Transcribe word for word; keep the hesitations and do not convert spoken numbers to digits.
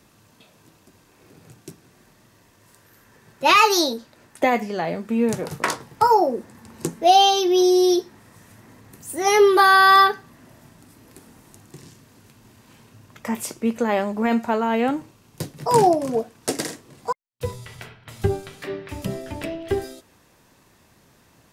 Daddy. Daddy lion, beautiful. Oh, baby Simba. That's big lion, Grandpa lion. Oh.